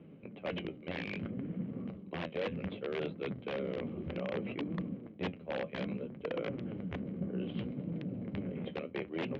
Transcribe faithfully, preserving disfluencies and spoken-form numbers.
touch with men. My judgment, sir, is that, uh, you know, if you did call him, that uh, there's, he's going to be reasonable.